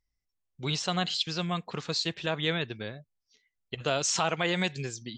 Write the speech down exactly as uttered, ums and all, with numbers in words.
Bu insanlar hiçbir zaman kuru fasulye pilav yemedi mi? Ya da sarma yemediniz mi?